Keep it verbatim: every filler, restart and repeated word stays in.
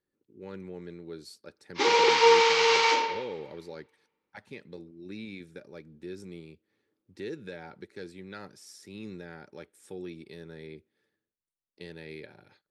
one woman was attempting to be raped. Oh, I was like, I can't believe that like Disney did that, because you've not seen that like fully in a in a uh,